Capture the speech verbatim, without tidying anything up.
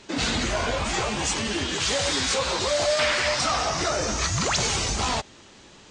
The undisputed champions of the world, Top Gun.